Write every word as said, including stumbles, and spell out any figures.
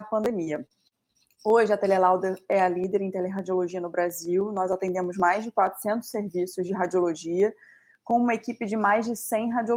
pandemia. Hoje, a Telelauda é a líder em teleradiologia no Brasil. Nós atendemos mais de quatrocentos serviços de radiologia, com uma equipe de mais de cem radiologistas.